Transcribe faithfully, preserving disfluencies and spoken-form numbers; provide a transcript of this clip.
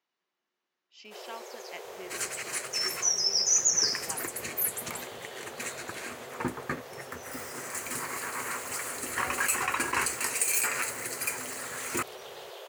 She shouted at him, demanding what he wanted.